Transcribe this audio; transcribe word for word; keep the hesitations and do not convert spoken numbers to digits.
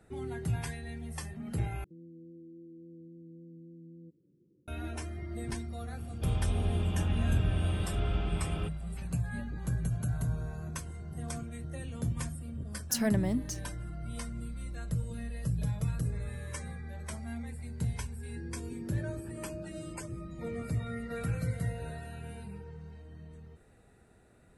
Con la clave de mi celular, de mi corazón tú puedes fallar, entonces nadie puede dudar. Te volviste lo más importante. Tournament. Y en mi vida tú eres la base. Perdóname si te insistí, pero sin ti yo no soy nadie.